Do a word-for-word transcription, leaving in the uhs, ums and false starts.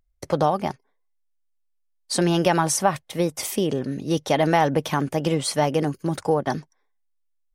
på dagen. Som i en gammal svartvit film gick jag den välbekanta grusvägen upp mot gården.